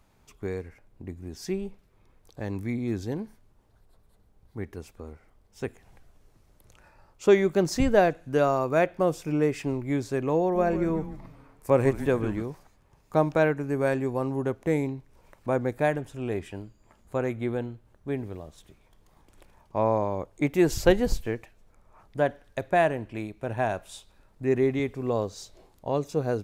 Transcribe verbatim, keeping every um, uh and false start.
square degree C, and V is in meters per second. So, you can see that the Watt-Mouse relation gives a lower value for H W compared to the value one would obtain by McAdams relation for a given wind velocity. Uh, it is suggested that apparently perhaps the radiative loss also has